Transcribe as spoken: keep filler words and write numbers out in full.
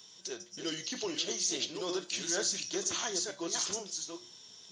You know, you keep on chasing. You know, that curiosity gets higher because it's not.